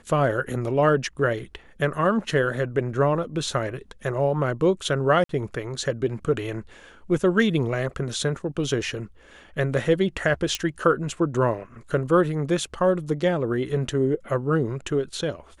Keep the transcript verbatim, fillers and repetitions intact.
fire in the large grate. An armchair had been drawn up beside it, and all my books and writing things had been put in, with a reading lamp in the central position, and the heavy tapestry curtains were drawn, converting this part of the gallery into a room to itself.